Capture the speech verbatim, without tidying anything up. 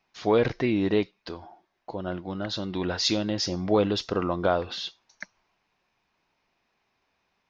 Fuerte y directo, con algunas ondulaciones en vuelos prolongados.